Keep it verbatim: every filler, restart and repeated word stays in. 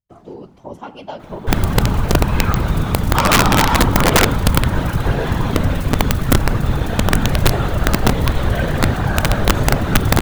또 더 사귀다 결혼.